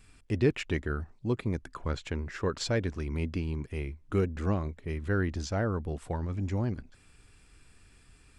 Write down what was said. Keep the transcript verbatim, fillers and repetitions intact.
A ditch digger, looking at the question short-sightedly, may deem a good drunk a very desirable form of enjoyment.